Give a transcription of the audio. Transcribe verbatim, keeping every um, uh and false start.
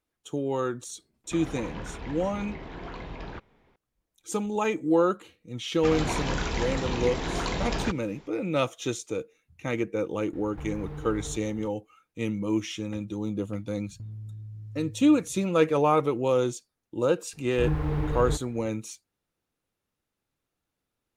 towards two things. One, some light work and showing some random looks. Not too many, but enough just to kind of get that light work in with Curtis Samuel in motion and doing different things. And two, it seemed like a lot of it was, let's get Carson Wentz